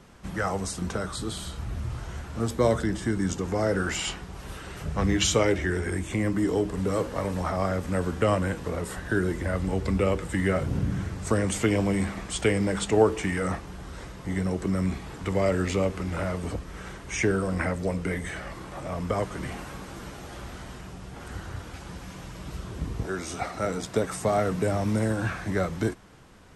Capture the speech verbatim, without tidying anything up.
Galveston, Texas. On this balcony too, these dividers on each side here, they can be opened up. I don't know how, I've never done it, but I've heard they can have them opened up. If you got friends, family staying next door to you, you can open them dividers up and have share and have one big um, balcony. There's that is deck five down there. You got bit